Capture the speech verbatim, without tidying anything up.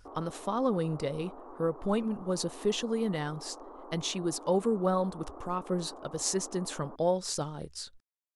On the following day, her appointment was officially announced, and she was overwhelmed with proffers of assistance from all sides.